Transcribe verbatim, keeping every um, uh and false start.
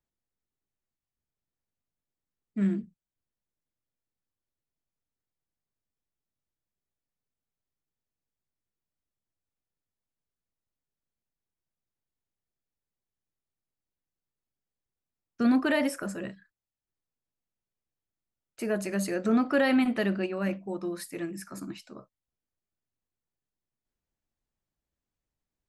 うん。どのくらいですか、それ？違う違う違う。どのくらいメンタルが弱い行動をしてるんですか、その人は？